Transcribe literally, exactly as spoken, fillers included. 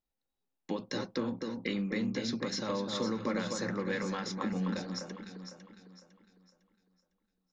Potato e inventa su pasado solo para hacerlo ver más como un gángster.